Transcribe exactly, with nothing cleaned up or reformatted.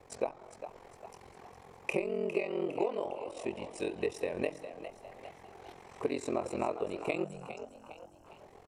権限後の手術でしたよね。クリスマスの後に権限